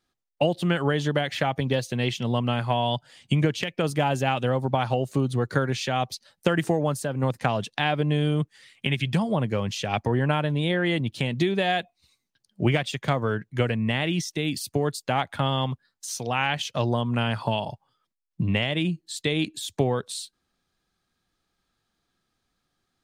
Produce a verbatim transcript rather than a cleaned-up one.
ultimate Razorback shopping destination, Alumni Hall. You can go check those guys out. They're over by Whole Foods where Curtis shops, thirty-four seventeen North College Avenue. And if you don't want to go and shop or you're not in the area and you can't do that, we got you covered. Go to nattystatesports.com slash alumni hall. Natty State Sports.